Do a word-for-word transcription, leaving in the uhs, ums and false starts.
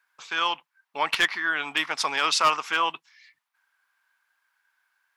field, one kicker and defense on the other side of the field.